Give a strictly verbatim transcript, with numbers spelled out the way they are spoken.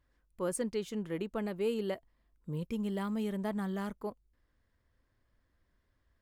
Presentation ready பண்ணவே இல்ல, meeting இல்லாம இருந்தா நல்லா இருக்கும்.